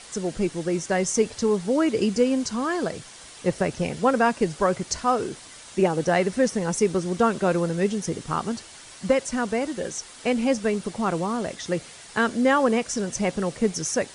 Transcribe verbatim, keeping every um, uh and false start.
Several people these days seek to avoid E D entirely, if they can. One of our kids broke a toe the other day. The first thing I said was, well, don't go to an emergency department. That's how bad it is, and has been for quite a while, actually. Um, now when accidents happen or kids are sick,